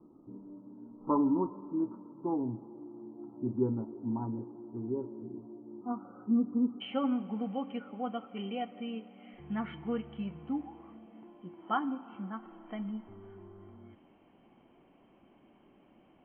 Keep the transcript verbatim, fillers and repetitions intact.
Полночных солнц тебе нас манят светы. Ах, не крещен в глубоких водах леты наш горький дух, и память нас томит.